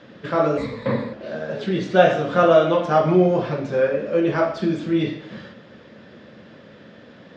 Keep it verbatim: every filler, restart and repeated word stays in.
Challah, uh, three slices of challah, not to have more, and to only have two, three